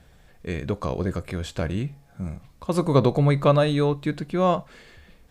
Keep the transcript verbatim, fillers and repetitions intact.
えー、どっかお出かけをしたり、うん、家族がどこも行かないよっていう時は